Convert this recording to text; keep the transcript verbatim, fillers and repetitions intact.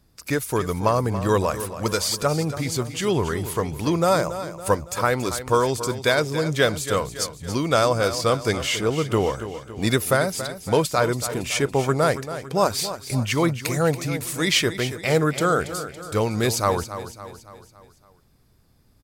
Gift for the mom in your life with a stunning piece of jewelry from Blue Nile. From timeless pearls to dazzling gemstones, Blue Nile has something she'll adore. Need it fast? Most items can ship overnight. Plus, enjoy guaranteed free shipping and returns. Don't miss our...